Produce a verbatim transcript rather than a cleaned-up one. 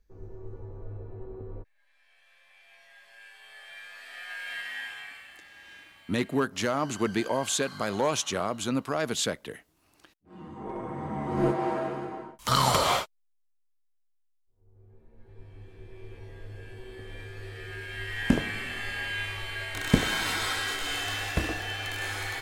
Make-work jobs would be offset by lost jobs in the private sector.